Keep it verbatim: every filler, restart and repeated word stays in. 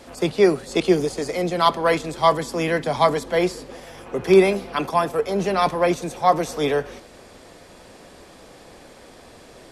C Q, C Q, this is Engine Operations Harvest Leader to Harvest Base. Repeating, I'm calling for Engine Operations Harvest Leader